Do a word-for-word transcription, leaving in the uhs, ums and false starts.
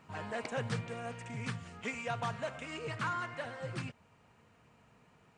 ألا تلدتك هي بالك عادي